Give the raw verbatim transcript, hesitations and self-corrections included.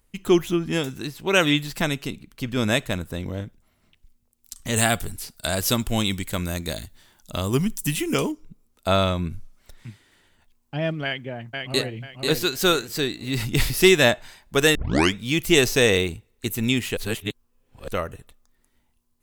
he coached, you know, it's whatever. You just kind of keep doing that kind of thing, right? It happens. At some point, you become that guy. Uh, let me. Did you know? Um, I am that guy already. Yeah, yeah, so, so, so you, you see that, but then U T S A, it's a new show. So it started.